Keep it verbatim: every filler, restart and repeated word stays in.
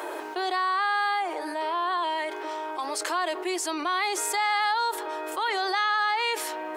But I lied, almost caught a piece of myself for your life.